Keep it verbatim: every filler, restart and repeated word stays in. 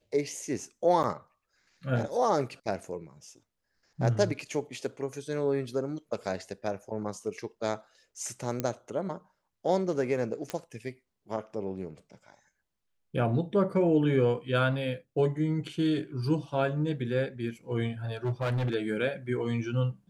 eşsiz o an. Yani evet. O anki performansı. Yani tabii ki çok işte profesyonel oyuncuların mutlaka işte performansları çok daha standarttır ama onda da gene de ufak tefek farklar oluyor mutlaka yani. Ya mutlaka oluyor. Yani o günkü ruh haline bile bir oyun hani ruh haline bile göre bir oyuncunun